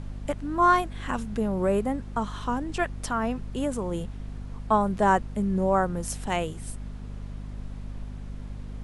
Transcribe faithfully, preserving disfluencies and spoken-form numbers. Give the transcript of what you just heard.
It might have been written a hundred times easily on that enormous face.